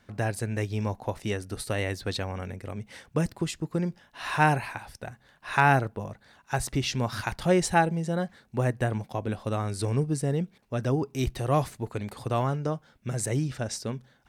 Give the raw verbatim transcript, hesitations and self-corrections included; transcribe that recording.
در زندگی ما کافی از دوستای عزیز و جوانان گرامی. باید کوشش بکنیم هر هفته، هر بار از پیش ما خطای سر میزنه، باید در مقابل خداوند زانو بزنیم و در او اعتراف بکنیم که خداوندا من ضعیف هستم